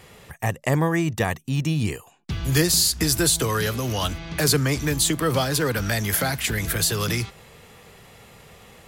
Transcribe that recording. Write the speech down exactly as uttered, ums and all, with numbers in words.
at emory dot e d u. This is the story of the one. As a maintenance supervisor at a manufacturing facility,